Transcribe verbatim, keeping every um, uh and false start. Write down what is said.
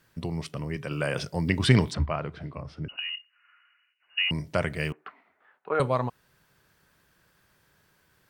tunnustanut itselleen ja on niin kuin sinut sen päätöksen kanssa. Niin on tärkeä juttu. Toi on varmaan